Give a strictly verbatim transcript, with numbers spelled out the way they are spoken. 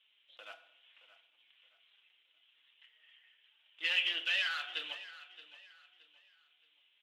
سلام. De har givet bager til